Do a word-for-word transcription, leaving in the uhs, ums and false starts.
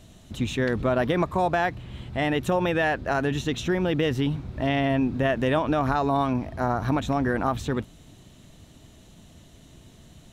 too sure, but I gave them a call back and they told me that uh, they're just extremely busy and that they don't know how long, uh, how much longer an officer would